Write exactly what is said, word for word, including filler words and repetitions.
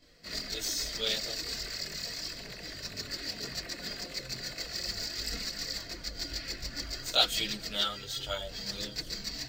This way, I think. Stop shooting for now and just try and move.